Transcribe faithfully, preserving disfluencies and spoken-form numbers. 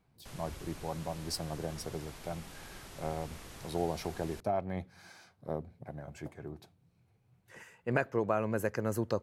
nagy riportban viszonylag rendszerezetten az olvasók elé tárni. Remélem sikerült. Én megpróbálom ezeken az utakon